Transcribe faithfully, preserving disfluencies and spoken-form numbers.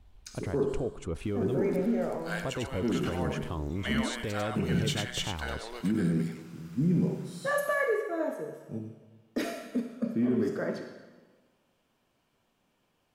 I tried to talk to a few of them, but they spoke strange tongues and stared in my head like cows. You let me. Demos. Let's start these classes. Mm. I'm scratching.